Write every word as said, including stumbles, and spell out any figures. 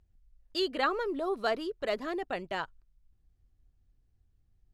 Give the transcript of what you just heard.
ఈ గ్రామంలో వరి ప్రధాన పంట.